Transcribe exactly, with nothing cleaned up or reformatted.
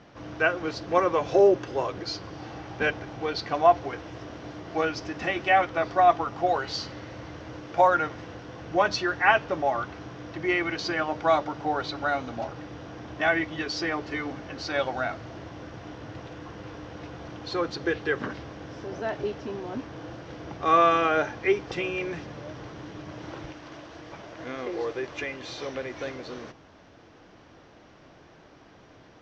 that was one of the hole plugs that was come up with, was to take out the proper course part of, once you're at the mark, to be able to sail a proper course around the mark. Now you can just sail to and sail around. So it's a bit different. So is that eighteen one? Uh, eighteen. Oh, or they've changed so many things in